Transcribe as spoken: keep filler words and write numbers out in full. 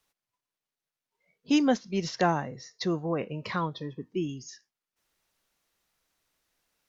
He must be disguised to avoid encounters with thieves.